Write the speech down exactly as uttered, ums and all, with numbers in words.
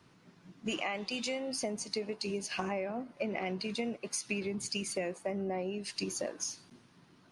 The antigen sensitivity is higher in antigen-experienced T cells than naive T cells.